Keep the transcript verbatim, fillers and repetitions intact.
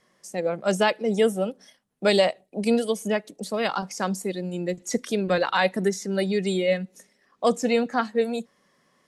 seviyorum. Özellikle yazın böyle gündüz o sıcak gitmiş oluyor ya, akşam serinliğinde çıkayım böyle arkadaşımla yürüyeyim, oturayım kahvemi